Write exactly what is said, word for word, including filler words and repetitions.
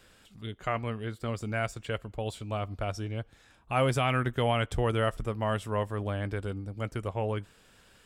Common is known as the NASA Jet Propulsion Lab in Pasadena. I was honored to go on a tour there after the Mars rover landed and went through the whole like,